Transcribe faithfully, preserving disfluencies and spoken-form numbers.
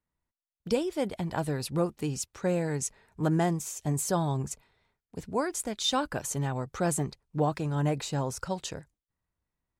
David and others wrote these prayers, laments, and songs with words that shock us in our present walking on eggshells culture.